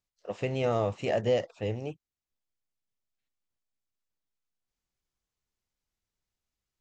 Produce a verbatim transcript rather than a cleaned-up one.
رافينيا في اداء، فاهمني.